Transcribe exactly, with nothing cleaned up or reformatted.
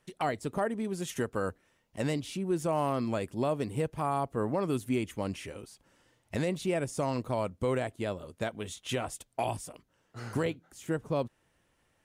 all right, so Cardi B was a stripper, and then she was on like Love and Hip Hop or one of those V H one shows. And then she had a song called Bodak Yellow that was just awesome. Great strip club.